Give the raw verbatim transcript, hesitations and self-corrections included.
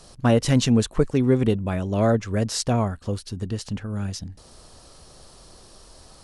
My attention was quickly riveted by a large red star close to the distant horizon.